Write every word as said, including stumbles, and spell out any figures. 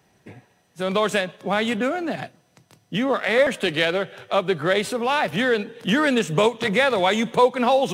So the Lord said, why are you doing that? You are heirs together of the grace of life. You're in, you're in this boat together. Why are you poking holes